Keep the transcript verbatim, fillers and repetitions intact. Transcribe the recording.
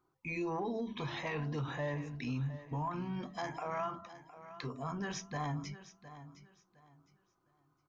You would have to have been born an Arab to understand.